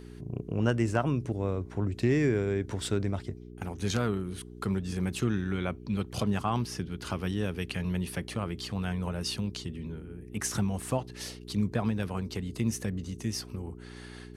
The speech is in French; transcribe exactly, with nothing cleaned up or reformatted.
on a des armes pour, pour lutter et pour se démarquer. Alors déjà, comme le disait Mathieu, le, la, notre première arme, c'est de travailler avec une manufacture avec qui on a une relation qui est d'une extrêmement forte, qui nous permet d'avoir une qualité, une stabilité sur nos